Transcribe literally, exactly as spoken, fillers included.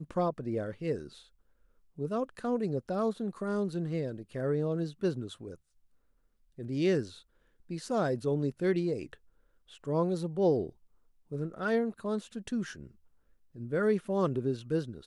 and property are his, without counting a thousand crowns in hand to carry on his business with. And he is, besides, only thirty-eight, strong as a bull, with an iron constitution, and very fond of his business.